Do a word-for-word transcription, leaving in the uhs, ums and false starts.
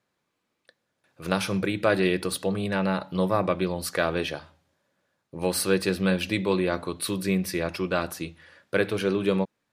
V našom prípade je to spomínaná Nová babylonská väža. Vo svete sme vždy boli ako cudzinci a čudáci, pretože ľuďom